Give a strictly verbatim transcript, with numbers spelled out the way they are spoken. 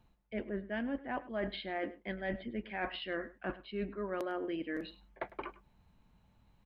It was done without bloodshed and led to the capture of two guerrilla leaders.